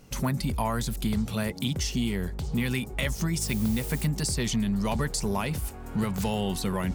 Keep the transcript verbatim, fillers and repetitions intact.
twenty hours of gameplay each year, nearly every significant decision in Robert's life revolves around